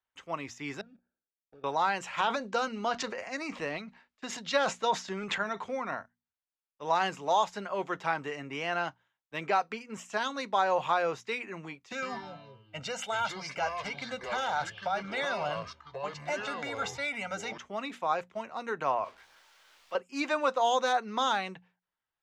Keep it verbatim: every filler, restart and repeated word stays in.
twenty season, where the Lions haven't done much of anything to suggest they'll soon turn a corner. The Lions lost in overtime to Indiana, then got beaten soundly by Ohio State in week two, and just last week got taken to task by Maryland, which entered Beaver Stadium as a twenty-five point underdog. But even with all that in mind,